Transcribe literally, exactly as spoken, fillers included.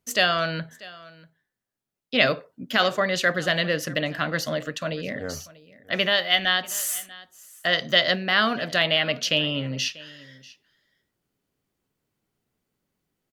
Stone, you know, California's representatives have been in Congress only for twenty years. Yeah. I mean, that, and that's uh, the amount of dynamic change